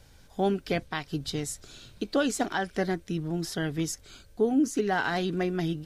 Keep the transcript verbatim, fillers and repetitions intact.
home care packages. Ito ay isang alternatibong service kung sila ay may mahigit